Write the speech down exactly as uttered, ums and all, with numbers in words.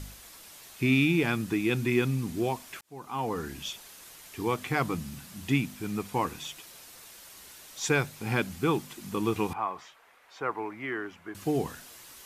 He and the Indian walked for hours to a cabin deep in the forest. Seth had built the little house several years before.